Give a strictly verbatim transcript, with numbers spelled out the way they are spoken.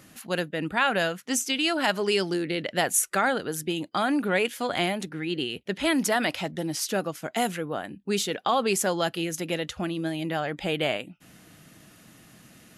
would have been proud of, the studio heavily alluded that Scarlett was being ungrateful and greedy. The pandemic had been a struggle for everyone. We should all be so lucky as to get a twenty million dollar payday.